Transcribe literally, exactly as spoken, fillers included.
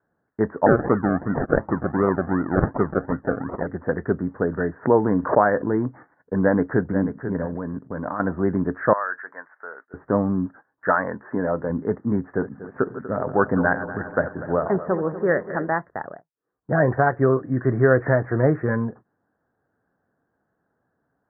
it's also being constructed to be able to do lots of different things. Like I said, it could be played very slowly and quietly, and then it could be, it could, you know, when, when An is leading the charge against the, the stone giants, you know, then it needs to uh, work in that respect as well. And so we'll hear it come back that way. Yeah, in fact, you'll you could hear a transformation